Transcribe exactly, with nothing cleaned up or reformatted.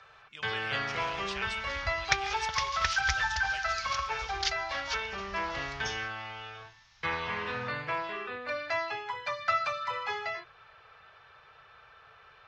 You'll really enjoy the chats with people like you as programs from left and right.